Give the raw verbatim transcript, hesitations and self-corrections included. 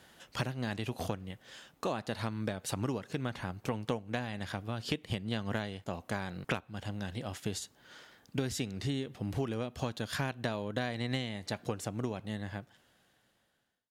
พนักงานทุกคนเนี่ยก็อาจจะทำแบบสำรวจขึ้นมาถามตรงๆได้นะครับว่าคิดเห็นอย่างไรต่อการกลับมาทำงานที่ออฟฟิศโดยสิ่งที่ผมพูดเลยว่าพอจะคาดเดาได้แน่ๆจากผลสำรวจเนี่ยนะครับ